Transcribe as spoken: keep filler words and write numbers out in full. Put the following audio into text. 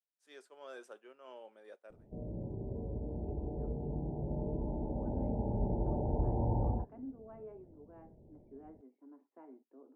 Sí, es como desayuno o media tarde. Qué lindo. Cuando decías que estamos en Salto, acá en Uruguay hay un lugar, una ciudad que se llama Salto,